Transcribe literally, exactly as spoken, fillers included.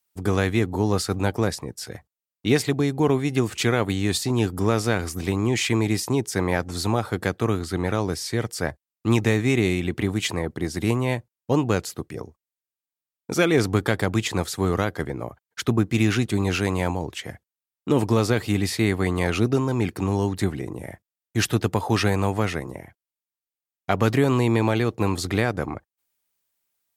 В голове голос одноклассницы. Если бы Егор увидел вчера в ее синих глазах с длиннющими ресницами, от взмаха которых замирало сердце, недоверие или привычное презрение, он бы отступил. Залез бы, как обычно, в свою раковину, чтобы пережить унижение молча. Но в глазах Елисеевой неожиданно мелькнуло удивление и что-то похожее на уважение. Ободренный мимолетным взглядом,